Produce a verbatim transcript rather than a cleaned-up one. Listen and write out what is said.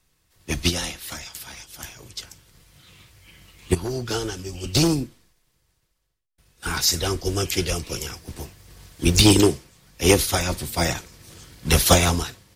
A B I fire, fire, fire, which the whole Ghana me would deem. I sit down, come and feed down Ponya. Me didn't know. I have fire for fire. The fireman.